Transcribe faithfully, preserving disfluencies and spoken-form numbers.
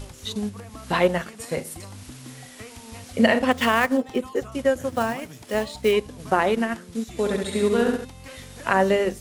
Weihnachtsfest. In ein paar Tagen ist es wieder soweit. Da steht Weihnachten vor der Türe. Alle